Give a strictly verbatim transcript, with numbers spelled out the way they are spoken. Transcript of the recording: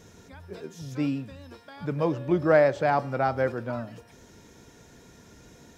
the, the most bluegrass album that I've ever done.